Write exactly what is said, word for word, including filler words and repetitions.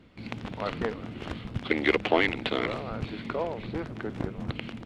Why can't we? Couldn't get a plane in time. Well, I just called, see if I could get one.